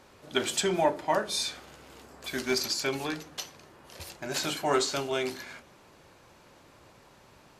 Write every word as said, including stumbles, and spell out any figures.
There's two more parts to this assembly, and this is for assembling